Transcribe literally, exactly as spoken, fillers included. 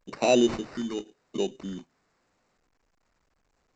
Musikalische Philosophie.